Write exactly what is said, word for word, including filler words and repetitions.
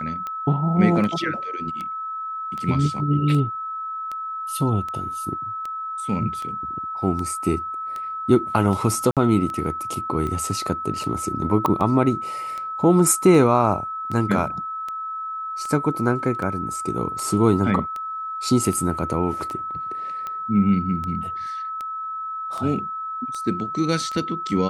かね。アメリカのシアトルに行きました。えー、そうやったんですね。そうなんですよ。ホームステイ。よ、あの、ホストファミリーとかって結構優しかったりしますよね。僕、あんまり、ホームステイは、なんか、したこと何回かあるんですけど、すごいなんか、親切な方多くて。うんうんうんうん。はい。で、僕がしたときは、